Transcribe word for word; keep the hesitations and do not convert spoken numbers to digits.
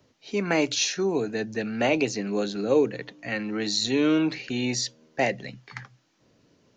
He made sure that the magazine was loaded and resumed his paddling.